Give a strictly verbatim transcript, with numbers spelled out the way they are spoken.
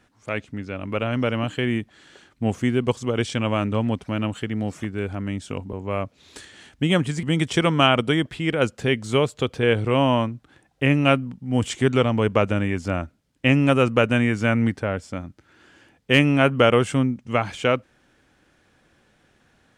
فک میزنم. برای همین برای من خیلی مفیده، بخصوص برای شنونده ها مطمئنم خیلی مفیده همه این صحبت. و میگم چیزی که ببین که چرا مردای پیر از تگزاس تا تهران اینقدر مشکل دارن با بدن یه زن، اینقدر از بدن یه زن میترسن، اینقدر براشون وحشت.